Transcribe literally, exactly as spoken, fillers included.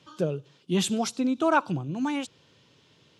Ești moștenitor acum, nu mai ești